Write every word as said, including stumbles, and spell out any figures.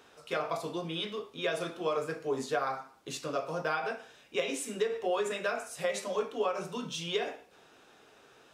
que ela passou dormindo e às oito horas depois já estando acordada. E aí sim, depois ainda restam oito horas do dia